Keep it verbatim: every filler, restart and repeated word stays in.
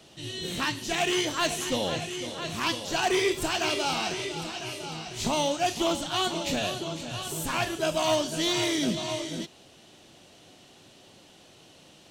خنجری هست و خنجری طلبد، چاره جز آن که سر به بازی